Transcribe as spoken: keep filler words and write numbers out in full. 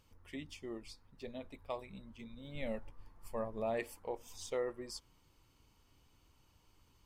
creatures genetically engineered for a life of service.